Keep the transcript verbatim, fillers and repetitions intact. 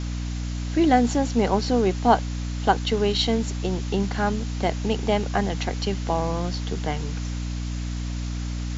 Freelancers may also report fluctuations in income that make them unattractive borrowers to banks.